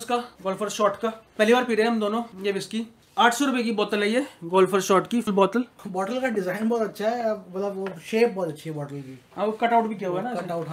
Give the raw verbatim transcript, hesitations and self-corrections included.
का golfer shot का पहली बार पी रहे हैं हम दोनों। ये विस्की आठ सौ रुपए की बोतल है, ये गोल्फर शॉट की फुल बोतल। बोतल का डिजाइन बहुत अच्छा है, मतलब वो शेप बहुत अच्छी है बोतल की। हाँ वो कट आउट भी किया हुआ है ना, कट आउट।